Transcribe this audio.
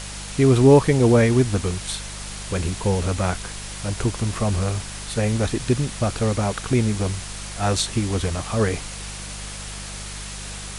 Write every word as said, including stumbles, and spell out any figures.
She was walking away with the boots when he called her back and took them from her, saying that it didn't matter about cleaning them, as he was in a hurry.